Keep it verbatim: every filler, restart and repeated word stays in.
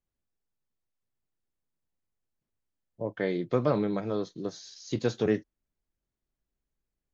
Ok, pues bueno, me imagino los, los sitios turísticos.